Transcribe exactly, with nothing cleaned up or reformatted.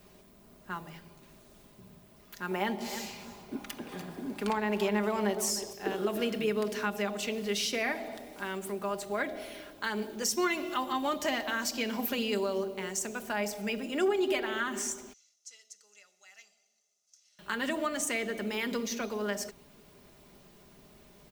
Amen. Amen. Good morning again, everyone. It's uh, lovely to be able to have the opportunity to share um, from God's Word. Um, this morning, I, I want to ask you, and hopefully you will uh, sympathise with me, but you know when you get asked to, to go to a wedding, and I don't want to say that the men don't struggle with this,